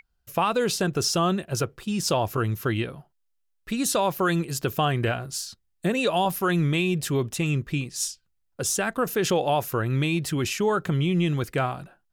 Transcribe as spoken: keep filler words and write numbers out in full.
Father sent the Son as a peace offering for you. Peace offering is defined as any offering made to obtain peace, a sacrificial offering made to assure communion with God.